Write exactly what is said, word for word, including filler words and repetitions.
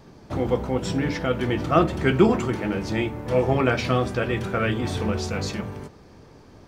qu'on va continuer jusqu'en deux mille trente et que d'autres Canadiens auront la chance d'aller travailler sur la station.